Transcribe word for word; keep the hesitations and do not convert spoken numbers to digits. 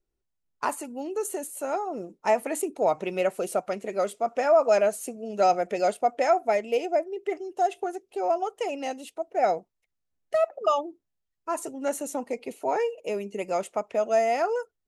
A segunda sessão, aí eu falei assim, pô, a primeira foi só para entregar os papel, agora a segunda ela vai pegar os papel, vai ler e vai me perguntar as coisas que eu anotei, né, dos papel. Bom, a segunda sessão, o que que foi? Eu entregar os papel a ela.